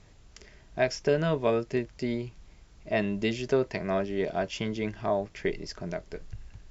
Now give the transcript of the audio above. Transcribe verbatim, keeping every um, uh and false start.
external volatility and digital technology are changing how trade is conducted